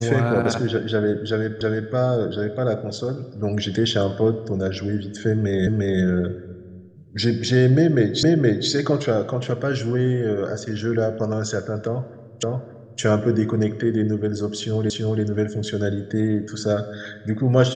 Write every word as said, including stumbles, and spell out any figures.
fait quoi, parce que Ouais. j'a- j'avais j'avais j'avais pas j'avais pas la console, donc j'étais chez un pote, on a joué vite fait, mais mais euh, j'ai j'ai aimé, mais mais tu sais quand tu as quand tu as pas joué euh, à ces jeux-là pendant un certain temps, temps, tu es un peu déconnecté des nouvelles options, les nouvelles fonctionnalités et tout ça. Du coup, moi,